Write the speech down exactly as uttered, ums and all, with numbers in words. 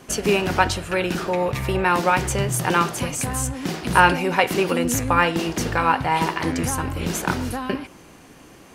Interviewing a bunch of really cool female writers and artists um, who hopefully will inspire you to go out there and do something yourself.